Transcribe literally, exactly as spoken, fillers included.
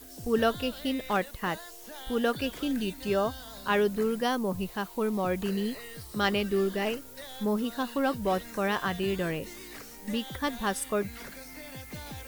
পুলকেশীন অৰ্থাৎ পুলকেশীন দ্বিতীয় আৰু দুৰ্গা মহিষাসুৰমৰ্দিনী মানে দুৰ্গাই মহিষাসুৰক বধ কৰা আদিৰ দৰে বিখ্যাত ভাস্কৰ্য